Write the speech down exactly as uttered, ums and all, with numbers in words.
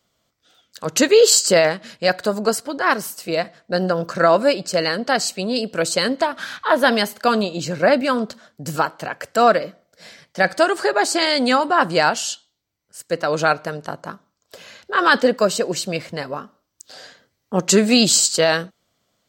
Oczywiście, jak to w gospodarstwie, będą krowy i cielęta, świnie i prosięta, a zamiast koni i źrebiąt dwa traktory. Traktorów chyba się nie obawiasz? Spytał żartem tata. Mama tylko się uśmiechnęła. Oczywiście.